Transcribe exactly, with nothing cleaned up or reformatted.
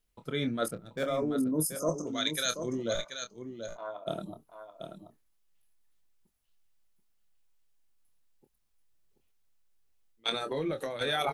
سطرين مثلا، هتقرا اول نص سطر وبعد كده هتقول آه، آه، ما انا بقول لك اه هي على